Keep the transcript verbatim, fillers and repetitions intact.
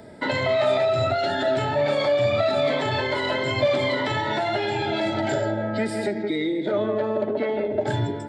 किसके रोके